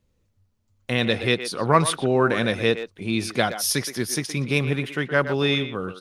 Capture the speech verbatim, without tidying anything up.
and a hit, a run scored and a hit. He's got sixteen game hitting streak, I believe, or